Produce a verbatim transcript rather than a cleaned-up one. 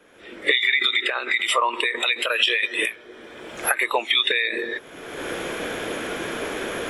È il grido di tanti di fronte alle tragedie, anche compiute